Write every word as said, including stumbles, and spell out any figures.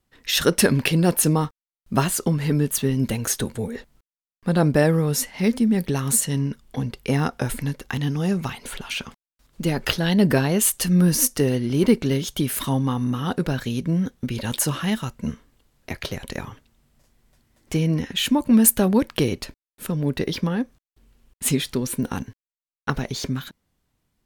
Schritte im Kinderzimmer. Was um Himmels Willen denkst du wohl? Madame Belrose hält ihm ihr Glas hin und er öffnet eine neue Weinflasche. Der kleine Geist müsste lediglich die Frau Mama überreden, wieder zu heiraten, erklärt er. Den schmucken Mister Woodgate, vermute ich mal. Sie stoßen an. Aber ich mache